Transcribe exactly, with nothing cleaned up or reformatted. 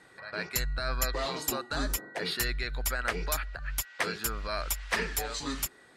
Pra quem tava com saudade, eu cheguei com o pé na porta. Hoje eu volto.